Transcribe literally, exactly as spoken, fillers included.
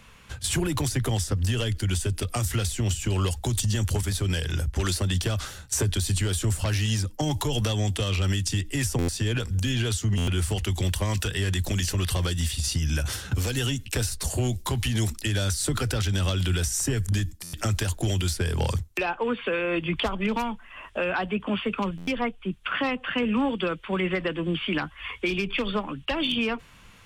Sur les conséquences directes de cette inflation sur leur quotidien professionnel. Pour le syndicat, cette situation fragilise encore davantage un métier essentiel, déjà soumis à de fortes contraintes et à des conditions de travail difficiles. Valérie Castro-Copino est la secrétaire générale de la C F D T Intercourant de Sèvres. La hausse euh, du carburant euh, a des conséquences directes et très très lourdes pour les aides à domicile. Et il est urgent d'agir